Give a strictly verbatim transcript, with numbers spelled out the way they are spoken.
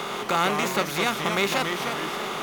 ਦੁਕਾਨ ਦੀ ਸਬਜ਼ੀਆਂ ਹਮੇਸ਼ਾ